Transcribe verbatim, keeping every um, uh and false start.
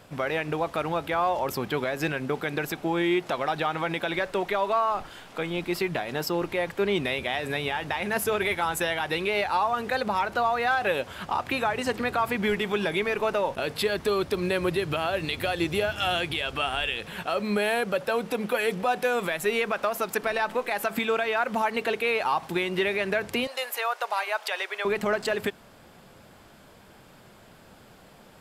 बड़े अंडों का करूँगा क्या। और सोचो गाइस इन अंडों के अंदर से कोई तगड़ा जानवर निकल गया तो क्या होगा, कहीं ये किसी डायनासोर के एक तो नहीं। नहीं गाइस नहीं यार, डायनासोर के कहाँ से आ जाएंगे। आओ अंकल बाहर तो आओ यार, आपकी गाड़ी सच में काफी ब्यूटीफुल लगी मेरे को तो। अच्छा तो तुमने मुझे बाहर निकाल ही दिया, आ गया बाहर। अब मैं बताऊँ तुमको एक बात, वैसे ये बताओ सबसे पहले आपको कैसा फील हो रहा है यार बाहर निकल के। आप पिंजरे के अंदर तीन दिन से हो तो भाई आप चले भी नहीं होगे, थोड़ा चल फिर